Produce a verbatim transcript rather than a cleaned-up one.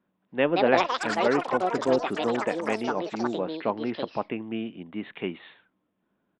Nevertheless, I'm very comfortable to know that many of you were strongly supporting me in this case.